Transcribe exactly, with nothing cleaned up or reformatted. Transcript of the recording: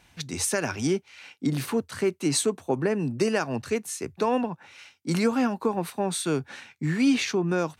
des salariés, il faut traiter ce problème dès la rentrée de septembre. Il y aurait encore en France huit chômeurs